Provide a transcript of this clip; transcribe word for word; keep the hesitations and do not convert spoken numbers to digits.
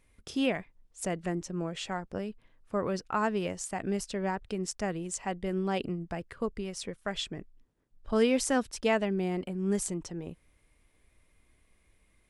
"Here," said Ventimore sharply, for it was obvious that Mister Rapkin's studies had been lightened by copious refreshment. "Pull yourself together, man, and listen to me."